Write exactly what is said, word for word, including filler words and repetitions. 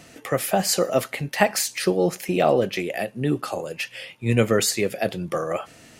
Professor of Contextual Theology at New College, University of Edinburgh.